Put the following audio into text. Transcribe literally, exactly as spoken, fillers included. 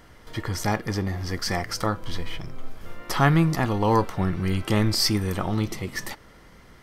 because that isn't in his exact start position. Timing at a lower point, we again see that it only takes